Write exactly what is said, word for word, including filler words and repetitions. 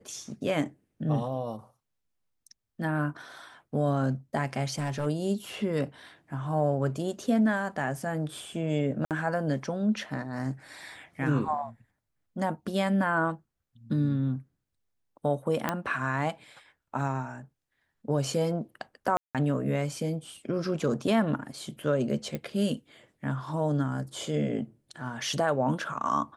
体验。嗯，哦，那我大概下周一去，然后我第一天呢，打算去曼哈顿的中城，然后嗯那边呢，嗯，我会安排啊、我先到达纽约，先去入住酒店嘛，去做一个 check in，然后呢，去啊、时代广场。